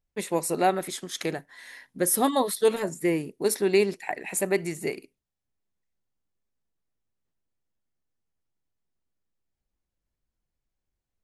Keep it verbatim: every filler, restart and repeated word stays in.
مش واصل لها، ما فيش مشكله. بس هم وصلوا لها ازاي؟ وصلوا ليه للح- الحسابات دي ازاي؟